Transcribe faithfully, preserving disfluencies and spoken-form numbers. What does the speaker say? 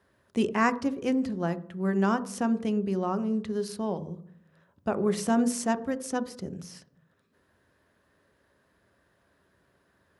The active intellect were not something belonging to the soul, but were some separate substance.